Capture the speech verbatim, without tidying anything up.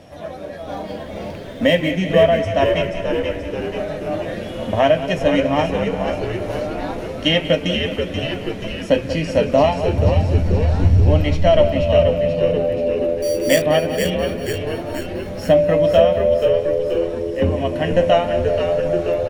मैं विधि द्वारा स्थापित भारत के संविधान के प्रति सच्ची श्रद्धा व निष्ठा रखूंगा। मैं भारत की संप्रभुता एवं अखंडता